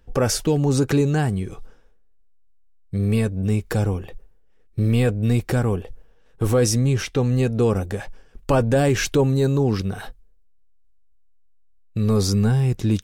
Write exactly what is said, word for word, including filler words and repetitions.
простому заклинанию. Медный король, медный король, возьми, что мне дорого, подай, что мне нужно. Но знает ли